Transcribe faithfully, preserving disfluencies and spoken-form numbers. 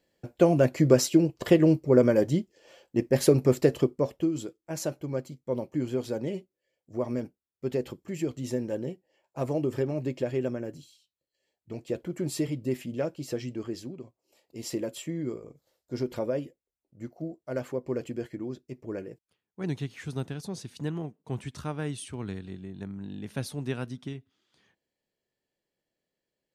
temps d'incubation très long pour la maladie. Les personnes peuvent être porteuses asymptomatiques pendant plusieurs années, voire même peut-être plusieurs dizaines d'années, avant de vraiment déclarer la maladie. Donc il y a toute une série de défis là qu'il s'agit de résoudre, et c'est là-dessus euh, que je travaille, du coup, à la fois pour la tuberculose et pour la lèpre. Oui, donc il y a quelque chose d'intéressant, c'est finalement quand tu travailles sur les, les, les, les façons d'éradiquer